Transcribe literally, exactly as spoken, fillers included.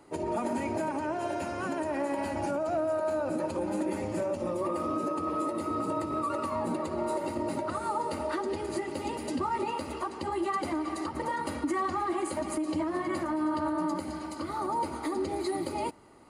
हमने कहा है जो तुम भी कहो, आओ हम मिलजुल के बोले अब तो यारा, अपना जहां है सबसे प्यारा।